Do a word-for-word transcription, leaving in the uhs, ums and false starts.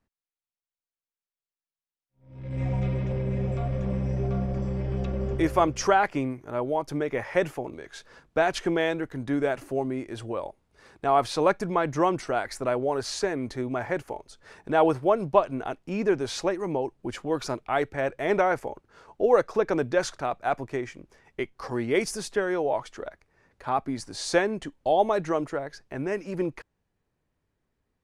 If I'm tracking and I want to make a headphone mix, Batch Commander can do that for me as well. Now I've selected my drum tracks that I want to send to my headphones. And now with one button on either the Slate Remote, which works on iPad and iPhone, or a click on the desktop application, it creates the stereo aux track, copies the send to all my drum tracks, and then even